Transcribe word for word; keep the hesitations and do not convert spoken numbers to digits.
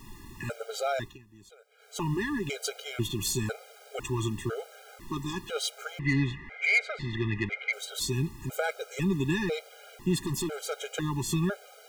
that the Messiah can't be a sinner. So Mary gets accused of sin, which wasn't true, but that just previews Jesus is going to get accused of sin. In fact, at the end of the day, he's considered such a terrible sinner